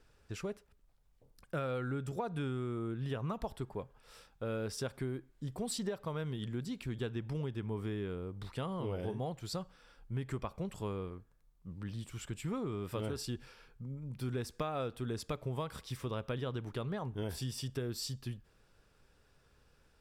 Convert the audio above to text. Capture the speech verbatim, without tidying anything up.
c'est chouette. Euh, le droit de lire n'importe quoi. Euh, c'est-à-dire qu'il considère quand même, il le dit, qu'il y a des bons et des mauvais euh, bouquins, ouais. romans, tout ça, mais que par contre, euh, lis tout ce que tu veux. Enfin, ouais. tu vois, si te laisse pas, te laisse pas convaincre qu'il faudrait pas lire des bouquins de merde. Ouais. Si si t'as, si t'es